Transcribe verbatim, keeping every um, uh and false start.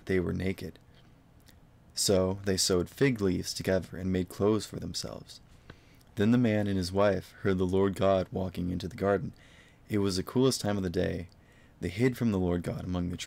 they were naked. So they sewed fig leaves together and made clothes for themselves. Then the man and his wife heard the Lord God walking into the garden. It was the coolest time of the day. They hid from the Lord God among the